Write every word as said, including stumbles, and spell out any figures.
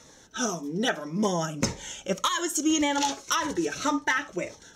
Oh, never mind. If I was to be an animal, I would be a humpback whale.